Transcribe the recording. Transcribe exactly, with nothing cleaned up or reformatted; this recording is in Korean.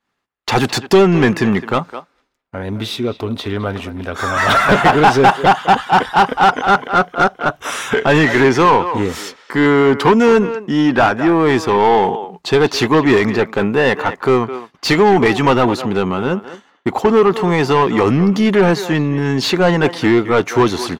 자주 듣던 멘트입니까? 아, 엠비씨가 돈 제일 많이 줍니다. 그나마. 그래서 아니 그래서 예. 그 저는 이 라디오에서 제가 직업이 여행 작가인데 가끔 지금은 매주마다 하고 있습니다만은 이 코너를 통해서 연기를 할 수 있는 시간이나 기회가 주어졌을